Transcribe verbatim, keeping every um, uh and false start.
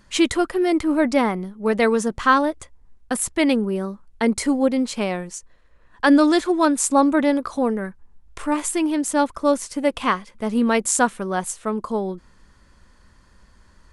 She took him into her den, where there was a pallet, a spinning wheel, and two wooden chairs, and the little one slumbered in a corner, pressing himself close to the cat that he might suffer less from cold.